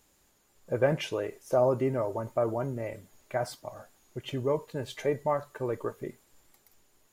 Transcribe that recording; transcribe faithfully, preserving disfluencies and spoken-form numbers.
Eventually, Saladino went by one name, Gaspar, which he wrote in his trademark calligraphy.